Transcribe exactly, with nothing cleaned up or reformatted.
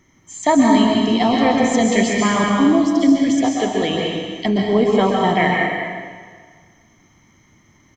Suddenly, the elder at the center smiled almost imperceptibly, and the boy felt better.